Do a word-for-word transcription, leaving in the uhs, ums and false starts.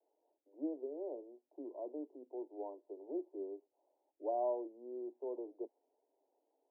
give in to other people's wants and wishes while you sort of